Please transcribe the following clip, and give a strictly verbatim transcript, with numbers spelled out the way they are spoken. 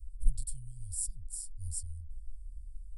Twenty-two years since, I say.